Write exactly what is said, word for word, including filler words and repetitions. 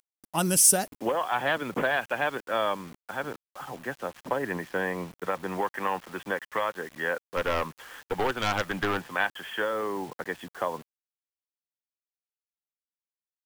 on this set? Well, I have in the past. I haven't. Um, I haven't. I don't guess I've played anything that I've been working on for this next project yet. But um, the boys and I have been doing some after show. I guess you'd call them